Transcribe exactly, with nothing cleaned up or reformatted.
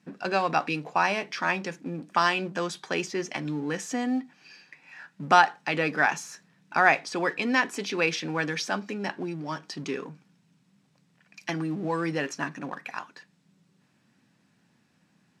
ago about being quiet, trying to find those places and listen, but I digress. All right, so we're in that situation where there's something that we want to do, and we worry that it's not going to work out.